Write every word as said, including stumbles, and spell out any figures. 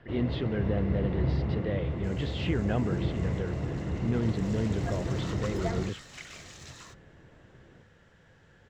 insular than, than it is today. You know, just sheer numbers, you know, there are millions and millions of golfers today where they're just